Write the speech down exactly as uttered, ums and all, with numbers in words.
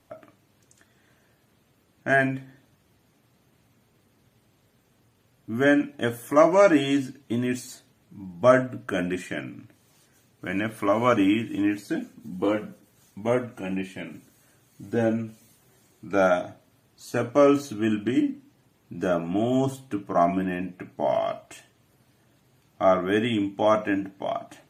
And when a flower is in its bud condition, when a flower is in its bud, bud condition, then the sepals will be the most prominent part or very important part.